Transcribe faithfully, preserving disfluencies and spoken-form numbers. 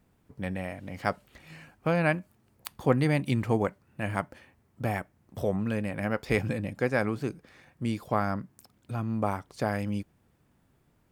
แน่ๆนะครับเพราะฉะนั้นคนที่เป็น introvert นะครับแบบผมเลยเนี่ยนะแบบเทมเลยเนี่ยก็จะรู้สึกมีความลำบากใจมี